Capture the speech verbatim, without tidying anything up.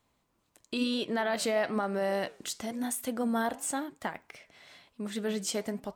I na razie mamy czternastego marca, tak. I możliwe, że dzisiaj ten